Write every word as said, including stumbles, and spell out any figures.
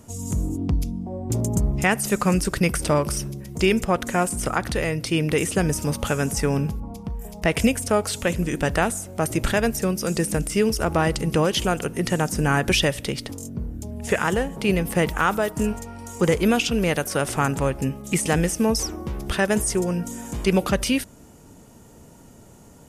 Herzlich willkommen zu Knicks Talks, dem Podcast zu aktuellen Themen der Islamismusprävention. Bei Knicks Talks sprechen wir über das, was die Präventions- und Distanzierungsarbeit in Deutschland und international beschäftigt. Für alle, die in dem Feld arbeiten oder immer schon mehr dazu erfahren wollten. Islamismus, Prävention, Demokratie.